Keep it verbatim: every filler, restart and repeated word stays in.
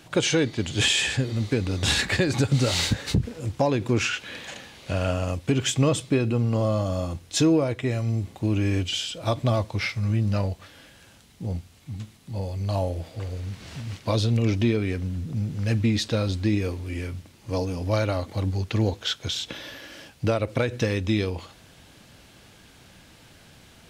Kas šeit ir, nu, piedod, ka es tādā palikuši uh, pirkstu nospiedumi no cilvēkiem, kuri ir atnākuši un viņi nav, un, un nav un pazinuši Dievu, jeb nebīstās Dievu, jeb vēl jau vairāk varbūt rokas, kas dara pretēji Dievu.